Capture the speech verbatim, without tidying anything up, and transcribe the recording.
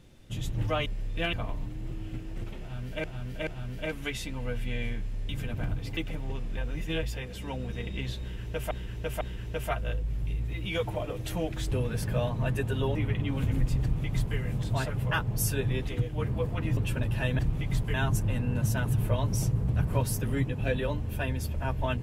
just rate the only car. Um, um, um, every single review, even about this, people, the only thing they say that's wrong with it is the fact, the fact, the fact that you got quite a lot of torque still with this car. I did the launch and you were limited experience. I so far. absolutely adore it. What, what, what do you think when it came out in the south of France, across the Route Napoleon, famous Alpine